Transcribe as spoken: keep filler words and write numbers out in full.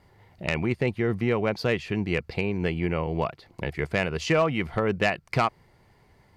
And we think your V O website shouldn't be a pain in the you-know-what. And if you're a fan of the show, you've heard that cop